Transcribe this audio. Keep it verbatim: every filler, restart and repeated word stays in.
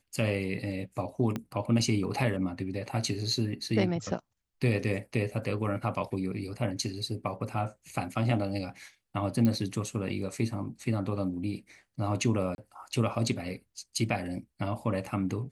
在呃保护保护那些犹太人嘛，对不对？他其实是是对，一个，没错。对对对，他德国人，他保护犹犹太人，其实是保护他反方向的那个，然后真的是做出了一个非常非常多的努力，然后救了救了好几百几百人，然后后来他们都